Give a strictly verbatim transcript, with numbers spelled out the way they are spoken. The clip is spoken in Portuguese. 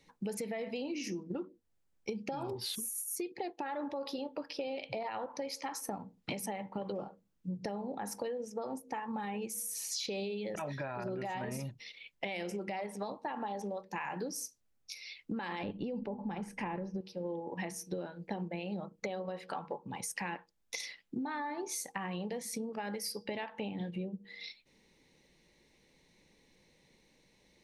Você vai vir em julho, então Isso. se prepara um pouquinho porque é alta estação, essa época do ano. Então, as coisas vão estar mais cheias, Salgados, os lugares, né? é, os lugares vão estar mais lotados, mas, e um pouco mais caros do que o resto do ano também. O hotel vai ficar um pouco mais caro, mas ainda assim vale super a pena, viu?